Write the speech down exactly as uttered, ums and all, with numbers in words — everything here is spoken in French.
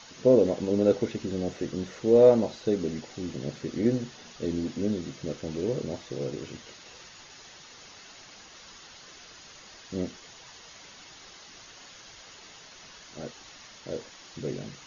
Oh, bah, le Monaco, je sais qu'ils en ont fait une fois. Marseille, bah, du coup, ils en ont fait une. Et nous, une, vu qu'ils m'attendent deux. Non, c'est vrai, logique. Mm. Ouais, ouais, Bayern.